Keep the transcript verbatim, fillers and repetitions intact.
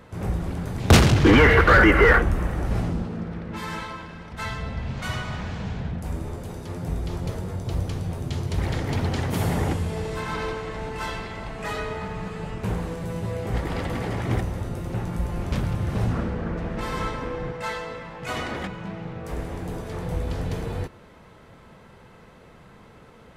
Есть пробитие.